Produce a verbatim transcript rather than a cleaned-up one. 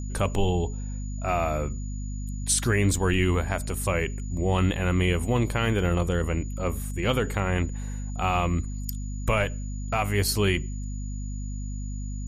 couple uh, screens where you have to fight one enemy of one kind and another of an, of the other kind. Um, but obviously,